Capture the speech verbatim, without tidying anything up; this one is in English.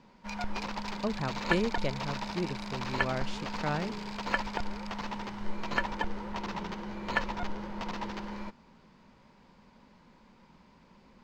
"Oh, how big and how beautiful you are," she cried.